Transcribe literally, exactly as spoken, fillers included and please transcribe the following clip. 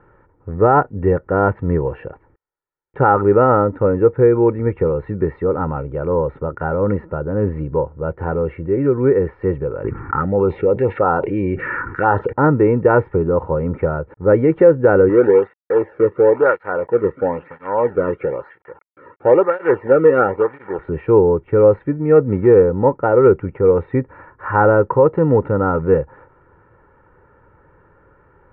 و دقت می باشد. تقریبا تا اینجا پی بردیم که کراسید بسیار عملگراست و قرار نیست بدن زیبا و تراشیده ای رو روی استیج ببریم، اما به صورت فرعی قطعا به این دست پیدا خواهیم کرد و یکی از دلایلش استفاده از حرکات فانکشنال در کراسفیت. حالا برای رسیدن به اهدافی گفته شد، کراسفیت میاد میگه ما قراره تو کراسفیت حرکات متنوع